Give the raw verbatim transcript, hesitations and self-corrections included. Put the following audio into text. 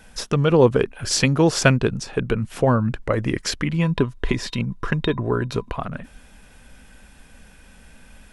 To the middle of it, a single sentence had been formed by the expedient of pasting printed words upon it.